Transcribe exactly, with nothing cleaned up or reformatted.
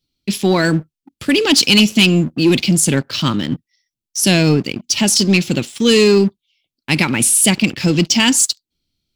for pretty much anything you would consider common. So they tested me for the flu. I got my second COVID test.